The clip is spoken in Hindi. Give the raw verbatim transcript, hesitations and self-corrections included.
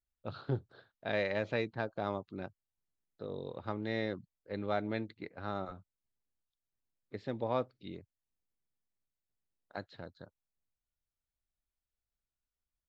ऐ- ऐसा ही था काम अपना। तो हमने एनवायरनमेंट के, हाँ, इसमें बहुत किए। अच्छा अच्छा।